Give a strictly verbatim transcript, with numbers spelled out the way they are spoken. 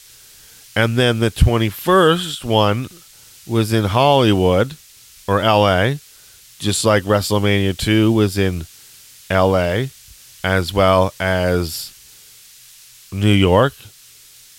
And then the twenty-first one was in Hollywood, or L A, just like WrestleMania two was in L A, as well as New York.